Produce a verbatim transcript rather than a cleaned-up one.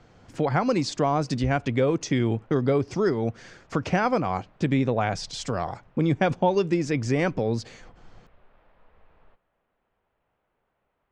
For how many straws did you have to go to or go through for Kavanaugh to be the last straw? When you have all of these examples